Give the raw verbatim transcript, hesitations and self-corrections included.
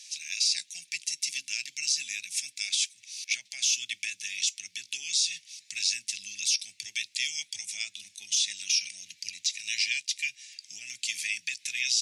Essa é a competitividade brasileira, é fantástico. Já passou de B dez para B doze, o presidente Lula se comprometeu, aprovado no Conselho Nacional de Política Energética, o ano que vem B treze.